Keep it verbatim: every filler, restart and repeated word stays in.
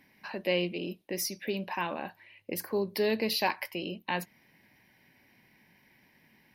her Devi, the supreme power, is called Durga Shakti as